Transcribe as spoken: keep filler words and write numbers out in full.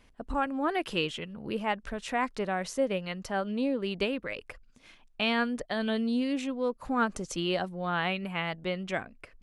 Upon one occasion, we had protracted our sitting until nearly daybreak, and an unusual quantity of wine had been drunk.